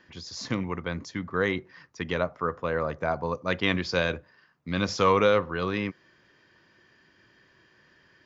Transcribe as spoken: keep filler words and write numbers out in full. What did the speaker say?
just assumed would have been too great to get up for a player like that. But like Andrew said, Minnesota really